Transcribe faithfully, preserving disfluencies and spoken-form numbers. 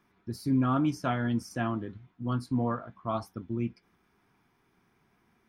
The tsunami sirens sounded once more across the bleak.